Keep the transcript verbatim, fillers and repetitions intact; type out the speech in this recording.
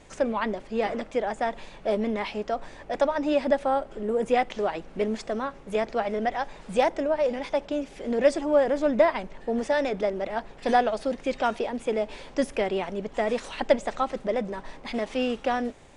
الشخص المعنف هي لها كثير اثار من ناحيته. طبعا هي هدفها زياده الوعي بالمجتمع، زياده الوعي للمراه، زياده الوعي انه نحن كيف انه الرجل هو رجل داعم ومساند للمراه. خلال العصور كثير كان في امثله تذكر يعني بالتاريخ وحتى بثقافه بلدنا، نحن في كان